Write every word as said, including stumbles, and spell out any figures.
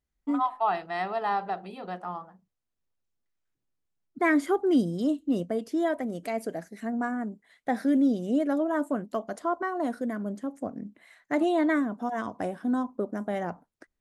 นอกบ่อยไหมเวลาแบบไม่อยู่กับตองอ่ะนางชอบหนีหนีไปเที่ยวแต่หนีไกลสุดอะคือข้างบ้านแต่คือหนีแล้วก็เวลาฝนตกก็ชอบมากเลยคือนางมันชอบฝนแล้วที่นั้นน่ะพอนางออกไปข้างนอกปุ๊บนางไปแบบ